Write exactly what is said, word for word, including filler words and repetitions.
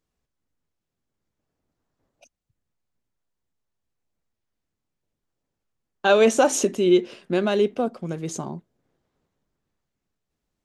Ah ouais, ça, c'était... Même à l'époque, on avait ça, hein.